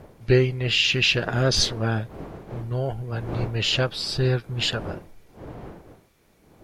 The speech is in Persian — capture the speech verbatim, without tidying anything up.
بین شش عصر و نه و نیم شب سرو می شود.